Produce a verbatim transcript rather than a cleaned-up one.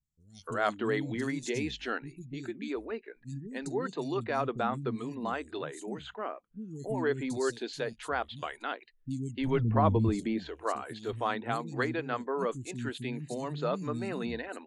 Or after a weary day's journey, he could be awakened and were to look out about the moonlight glade or scrub, or if he were to set traps by night, he would probably be surprised to find how great a number of interesting forms of mammalian animals